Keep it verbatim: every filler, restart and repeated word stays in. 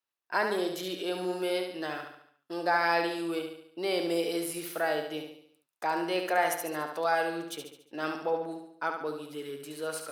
A na-eji emume na ngagharị iwe na-eme ezi Fraịde ka Ndị Kraịst na-atụgharị uche na mkpagbu a kpọgidere Jizọs Kraịst.